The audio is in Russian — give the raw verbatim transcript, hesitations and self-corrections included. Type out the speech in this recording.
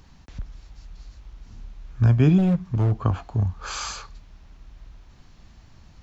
набери буковку с